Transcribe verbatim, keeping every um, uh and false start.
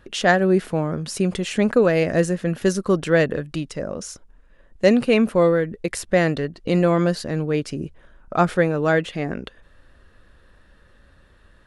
shadowy form seemed to shrink away as if in physical dread of details. Then came forward, expanded, enormous and weighty, offering a large hand.